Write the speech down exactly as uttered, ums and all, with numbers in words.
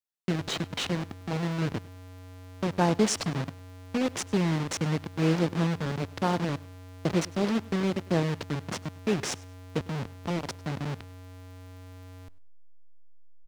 to teach him in a minute, for by this time, her experience in the degrees of hunger had taught her that his present irritability must increase if not pass from her.